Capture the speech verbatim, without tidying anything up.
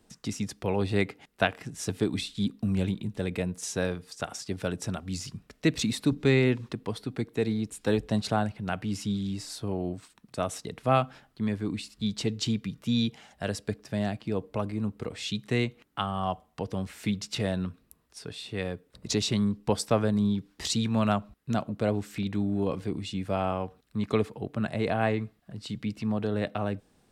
tisíc položek, tak se využití umělé inteligence v zásadě velice nabízí. Ty přístupy, ty postupy, které tady ten článek nabízí, jsou v zásadě dva. Tím je využití ChatGPT, respektive nějakého pluginu pro sheety a potom FeedGen, což je řešení postavený přímo na, na úpravu feedů, využívá nikoliv OpenAI G P T modely, ale